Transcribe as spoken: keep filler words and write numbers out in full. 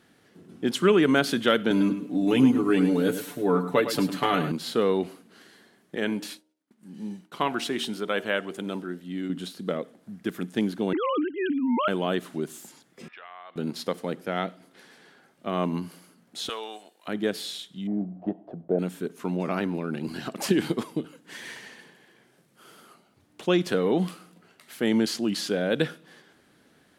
It's really a message I've been lingering with for quite some time. So, and conversations that I've had with a number of you just about different things going on in my life with job and stuff like that. Um, so I guess you get to benefit from what I'm learning now too. Plato famously said,